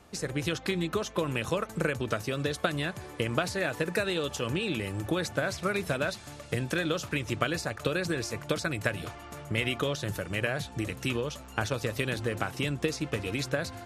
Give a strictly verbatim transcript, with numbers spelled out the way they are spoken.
Servicios clínicos con mejor reputación de España en base a cerca de ocho mil encuestas realizadas entre los principales actores del sector sanitario. Médicos, enfermeras, directivos, asociaciones de pacientes y periodistas